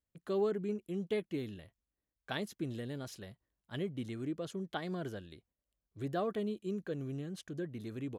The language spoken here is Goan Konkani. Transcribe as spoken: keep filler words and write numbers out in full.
कवर बीन इंटॅक्ट येयल्लें, कांयच पिनलेलें नासलें, आनी डिलिव्हरीपासून टायमार जाल्ली, विदावट any inconvenience two the delivery boy